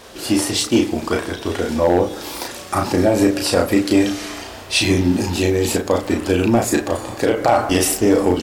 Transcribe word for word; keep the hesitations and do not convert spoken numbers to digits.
Și se știe cu încărcătură nouă, antrenează pe cea veche și în, în genere se poate dărâma, se poate crăpa. Este o